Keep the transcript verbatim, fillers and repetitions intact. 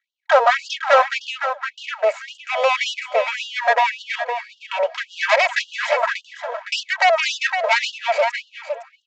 എനിക്ക്